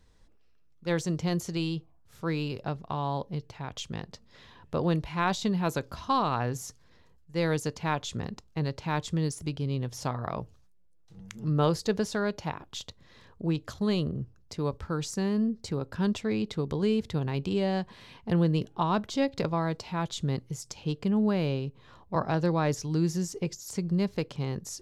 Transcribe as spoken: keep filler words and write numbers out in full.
There's intensity free of all attachment. But when passion has a cause, there is attachment, and attachment is the beginning of sorrow. Mm-hmm. Most of us are attached. We cling to a person, to a country, to a belief, to an idea, and when the object of our attachment is taken away or otherwise loses its significance,